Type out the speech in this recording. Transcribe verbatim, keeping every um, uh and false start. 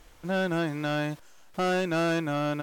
Nein, nein, nein, nein, nein, nein.